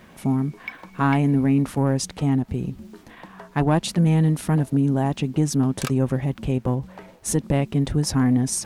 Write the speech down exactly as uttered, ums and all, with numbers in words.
platform high in the rainforest canopy. I watch the man in front of me latch a gizmo to the overhead cable, sit back into his harness,